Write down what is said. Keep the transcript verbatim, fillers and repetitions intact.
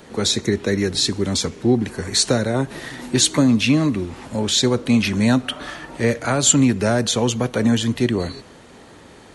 A Secretaria de Segurança Pública estará expandindo o seu atendimento é, às unidades, aos batalhões do interior.